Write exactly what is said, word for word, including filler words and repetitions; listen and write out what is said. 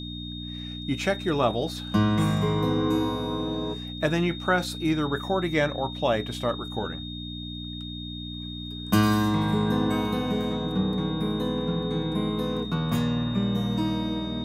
You check your levels, and then you press either record again or play to start recording.